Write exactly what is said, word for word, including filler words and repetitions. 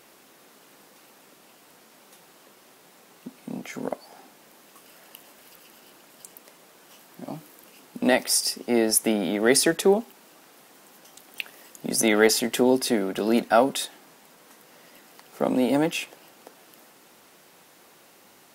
and draw. Next is the eraser tool. Use the eraser tool to delete out from the image.